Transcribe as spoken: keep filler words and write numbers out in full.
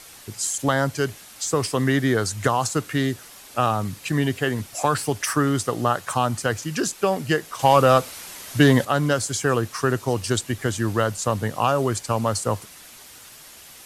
It's slanted. Social media is gossipy, um, communicating partial truths that lack context. You just don't get caught up being unnecessarily critical just because you read something. I always tell myself